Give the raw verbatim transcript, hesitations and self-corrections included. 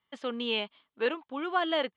சொன்னியே! வெறும் புழுவால்ல இருக்கு.